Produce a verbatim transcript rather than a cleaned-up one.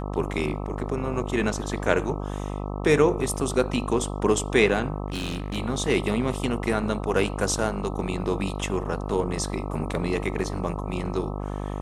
porque, porque pues no, no quieren hacerse cargo, pero estos gaticos prosperan y, y no sé, yo me imagino que andan por ahí cazando, comiendo bichos, ratones, que como que a medida que crecen van comiendo